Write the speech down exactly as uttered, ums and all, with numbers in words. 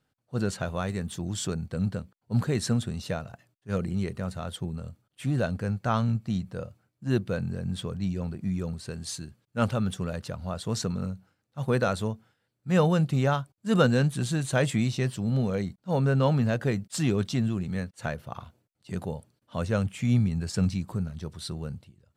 或者采伐一点竹笋等等，我们可以生存下来。最后林野调查处呢，居然跟当地的日本人所利用的御用绅士，让他们出来讲话，说什么呢？他回答说没有问题啊，日本人只是采取一些竹木而已，那我们的农民还可以自由进入里面采伐。结果好像居民的生计困难就不是问题了，